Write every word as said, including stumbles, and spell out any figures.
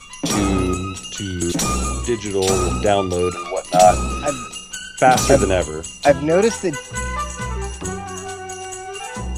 to to digital and download and whatnot I've, faster I've, than ever. I've noticed that